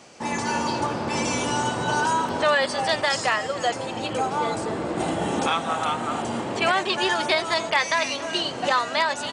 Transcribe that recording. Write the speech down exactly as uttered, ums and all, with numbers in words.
这位是正在赶路的皮皮鲁先生。好好好好。请问皮皮鲁先生赶到营地有没有心